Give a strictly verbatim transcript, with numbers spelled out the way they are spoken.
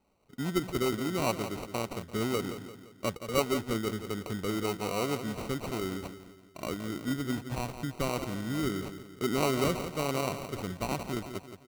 Even today, we have the responsibility of everything that has been conveyed over all of these centuries, uh, even these past two thousand years. And now let's start off as ambassadors